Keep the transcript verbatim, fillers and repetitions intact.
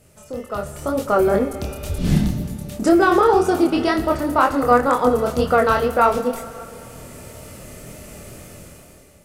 संकलन जुम्लामा औषधि विज्ञान पठन पाठन गर्न अनुमति कर्णाली प्राविधिक